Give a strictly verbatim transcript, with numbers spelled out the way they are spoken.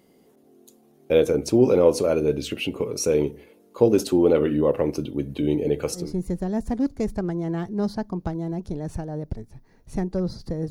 edit and tool, and also added a description saying, call this tool whenever you are prompted with doing any custom. Ciencias de la Salud, que esta mañana nos acompañan aquí en la sala de prensa. Sean todos ustedes